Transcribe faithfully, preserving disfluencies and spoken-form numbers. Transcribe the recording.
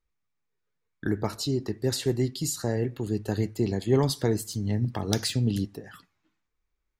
Le parti était persuadé qu'Israël pouvait arrêter la violence palestinienne par l'action militaire.